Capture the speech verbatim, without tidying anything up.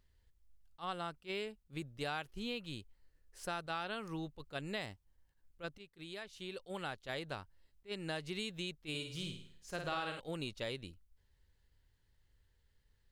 हालांके विद्यार्थियें गी सधारण रूप कन्नै प्रतिक्रियाशील होना चाहिदा ते नजरी दी तेजी सधारण होनी चाहिदी।